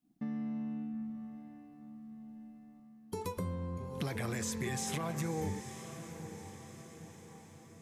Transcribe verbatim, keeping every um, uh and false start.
La Gale S B S Radio